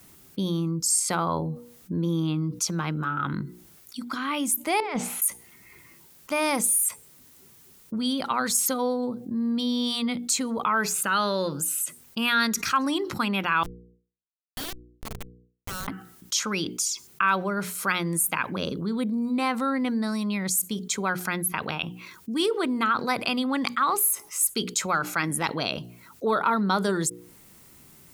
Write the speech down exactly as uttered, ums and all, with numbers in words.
being so mean to my mom. You guys, this, this, we are so mean to ourselves. And Colleen pointed out, treat our friends that way. We would never in a million years speak to our friends that way. We would not let anyone else speak to our friends that way, or our mothers.